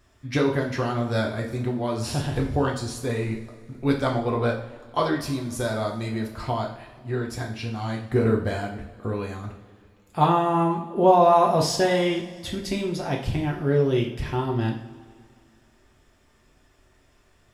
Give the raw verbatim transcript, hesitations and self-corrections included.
joke on Toronto that I think it was important to stay with them a little bit. Other teams that uh, maybe have caught your attention, eye, good or bad, early on? Um. Well, I'll, I'll say two teams I can't really comment